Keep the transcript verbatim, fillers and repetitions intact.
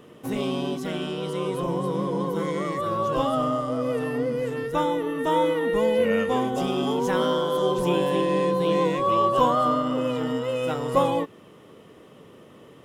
These days over, boom, boom, boom, boom, boom. These are boom, boom, boom.